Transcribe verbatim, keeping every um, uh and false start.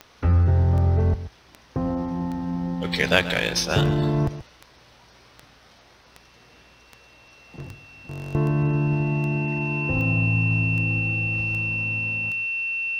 Okay, that guy is that.